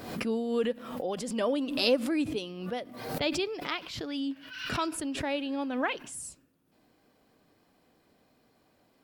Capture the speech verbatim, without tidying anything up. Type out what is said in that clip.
good or just knowing everything, but they didn't actually concentrating on the race.